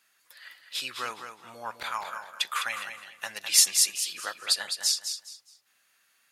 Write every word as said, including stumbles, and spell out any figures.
He wrote more power to Cranon and the decency he represents.